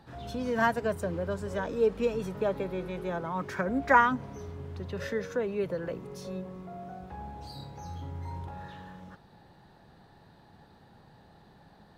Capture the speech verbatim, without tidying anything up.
其实它这个整个都是这样，叶片一直掉掉掉掉掉，然后成章，这就是岁月的累积。